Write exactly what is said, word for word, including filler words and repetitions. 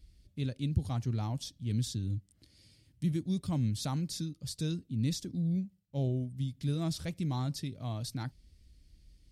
eller inde på Radio Louds hjemmeside. Vi vil udkomme samme tid og sted i næste uge, og vi glæder os rigtig meget til at snakke